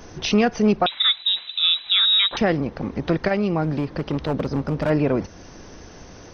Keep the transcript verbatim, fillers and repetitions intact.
подчиняться не начальникам, и только они могли их каким-то образом контролировать.